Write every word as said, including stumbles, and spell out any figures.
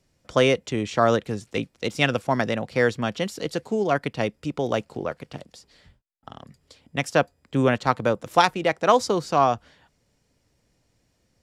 play it to Charlotte because they it's the end of the format. They don't care as much. It's it's a cool archetype. People like cool archetypes. Um, next up, do we want to talk about the Flaffy deck that also saw